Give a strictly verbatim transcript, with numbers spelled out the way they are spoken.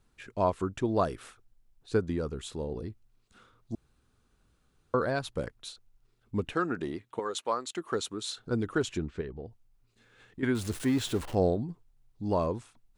offered to life," said the other slowly, "are aspects. Maternity corresponds to Christmas and the Christian fable. It is the feast of home, love,